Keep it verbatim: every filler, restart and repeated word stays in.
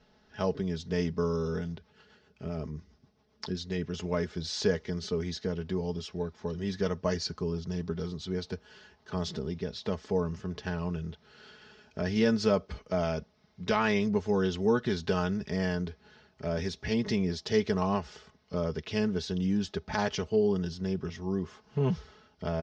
helping his neighbor, and um, his neighbor's wife is sick, and so he's got to do all this work for them. He's got a bicycle, his neighbor doesn't, so he has to constantly get stuff for him from town, and uh, he ends up uh, dying before his work is done, and uh, his painting is taken off uh, the canvas and used to patch a hole in his neighbor's roof. Hmm. Uh,